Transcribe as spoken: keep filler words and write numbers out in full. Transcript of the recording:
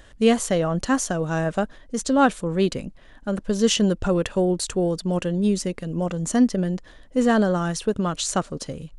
The essay on Tasso, however, is delightful reading, and the position the poet holds towards modern music and modern sentiment is analysed with much subtlety.